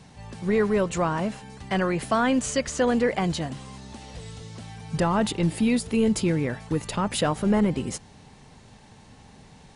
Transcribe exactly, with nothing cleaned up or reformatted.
rear-wheel drive, and a refined six-cylinder engine. Dodge infused the interior with top-shelf amenities,